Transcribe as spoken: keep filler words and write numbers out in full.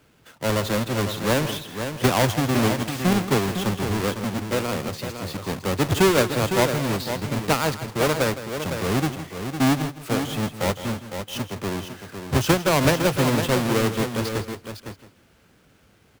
Og Los Angeles Rams, det afsluttede med et field goal, som det hedder, i de aller, aller sidste sekunder. Og det betød altså, at Buccaneers legendariske quarterback, Tom Brady, ikke får sin ottende Super Bowl. På søndag og mandag finder man så ud af, at der skal